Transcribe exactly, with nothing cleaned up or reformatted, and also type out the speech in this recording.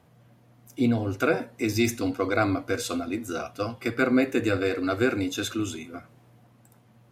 Inoltre, esiste un programma personalizzato che permette di avere una vernice esclusiva.